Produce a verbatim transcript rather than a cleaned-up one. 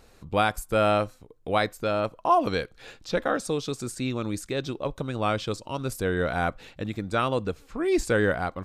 Black stuff, white stuff, all of it. Check our socials to see when we schedule upcoming live shows on the Stereo app, and you can download the free Stereo app on